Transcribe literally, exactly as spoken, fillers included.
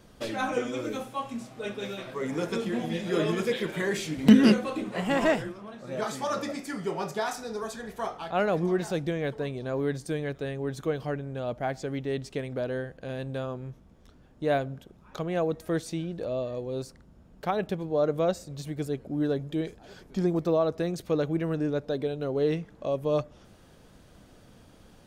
Like, I don't know, you look like a fucking like like like. Bro, you look like you're you, yo, you look like you're parachuting. You're a fucking. Yo, I spawned on D P two. Yo, one's gassing and the rest are gonna be front. I, I don't know. We were just like doing our thing, you know. We were just doing our thing. We we're just going hard in uh, practice every day, just getting better. And um, yeah, coming out with the first seed uh, was kind of typical out of us, just because like we were like doing dealing with a lot of things, but like we didn't really let that get in our way of uh.